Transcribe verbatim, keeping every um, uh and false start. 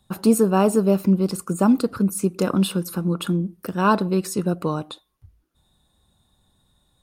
Auf diese Weise werfen wir das gesamte Prinzip der Unschuldsvermutung geradewegs über Bord.